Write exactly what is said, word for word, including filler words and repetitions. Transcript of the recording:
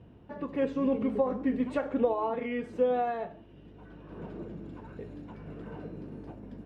Detto che sono più forti di Chuck Norris.